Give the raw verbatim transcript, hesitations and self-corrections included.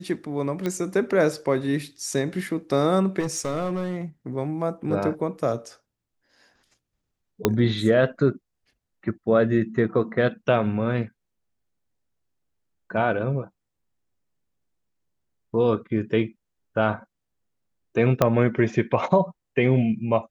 tipo, não precisa ter pressa, pode ir sempre chutando, pensando e vamos ma- manter o Tá. contato. É isso. Objeto que pode ter qualquer tamanho. Caramba. Pô, que tem. Tá. Tem um tamanho principal? Tem um- uma